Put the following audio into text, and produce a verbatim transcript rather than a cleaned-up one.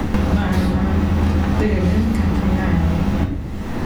มาเตือนเรื่องการทำงาน